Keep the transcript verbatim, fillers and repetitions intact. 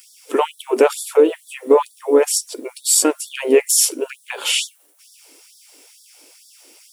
Plan d'Arfeuil du bord ouest de Saint-Yrieix-la-Perche.